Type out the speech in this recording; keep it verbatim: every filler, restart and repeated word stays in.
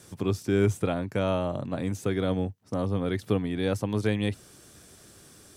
prostě stránka na Instagramu s názvem Erix Pro Media. Samozřejmě